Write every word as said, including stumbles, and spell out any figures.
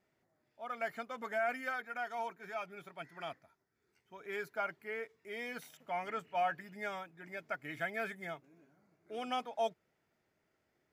ਔਰ ਇਲੈਕਸ਼ਨ ਤੋਂ ਬਗੈਰ ਹੀ ਆ ਜਿਹੜਾ ਹੈਗਾ ਹੋਰ ਕਿਸੇ ਆਦਮੀ ਨੂੰ ਸਰਪੰਚ ਬਣਾਤਾ। ਸੋ ਇਸ ਕਰਕੇ ਇਸ ਕਾਂਗਰਸ ਪਾਰਟੀ ਦੀਆਂ ਜਿਹੜੀਆਂ ਧੱਕੇਸ਼ਾਹੀਆਂ ਸੀਗੀਆਂ ਉਹਨਾਂ ਤੋਂ